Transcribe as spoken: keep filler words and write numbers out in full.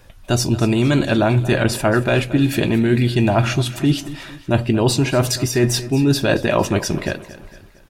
Das Unternehmen erlangte als Fallbeispiel für eine mögliche Nachschusspflicht nach Genossenschaftsgesetz bundesweite Aufmerksamkeit.